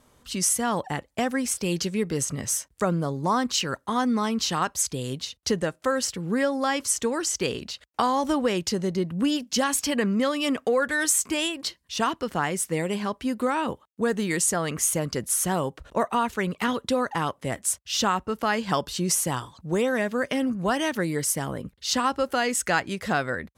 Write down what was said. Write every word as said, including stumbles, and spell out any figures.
you sell at every stage of your business, from the launch your online shop stage to the first real-life store stage, all the way to the did we just hit a million orders stage. Shopify's there to help you grow. Whether you're selling scented soap or offering outdoor outfits, Shopify helps you sell. Wherever and whatever you're selling, Shopify's got you covered.